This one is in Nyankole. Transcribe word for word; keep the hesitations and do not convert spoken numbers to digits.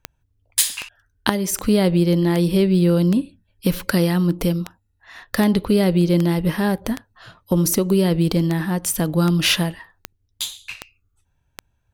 Alice ku yabaire nayiha ebiyoni efuka yamutema kandi ku yabaire nabihata omusyo ogu yabaire nahatisa gwamushara.